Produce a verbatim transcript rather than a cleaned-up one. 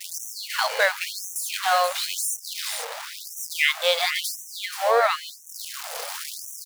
help her, you know, she's stranded in a new world.